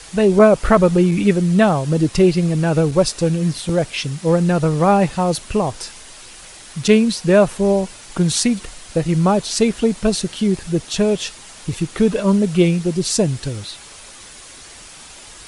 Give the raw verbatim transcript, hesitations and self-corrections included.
They were probably even now meditating another Western insurrection or another Rye House plot. James therefore conceived that he might safely persecute the Church if he could only gain the dissenters.